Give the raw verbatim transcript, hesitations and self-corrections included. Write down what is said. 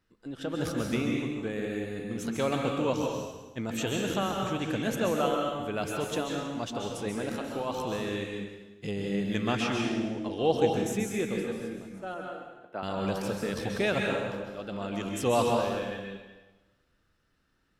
אני חושב הנחמדים במשחקי עולם פתוח, הם מאפשרים לך פשוט להיכנס לעולם ולעשות שם מה שאתה רוצה. אם אין לך כוח למשהו ארוך, אינטנסיבי, אתה עושה מצד, אתה הולך קצת חוקר, אתה לא יודע מה, לרצוח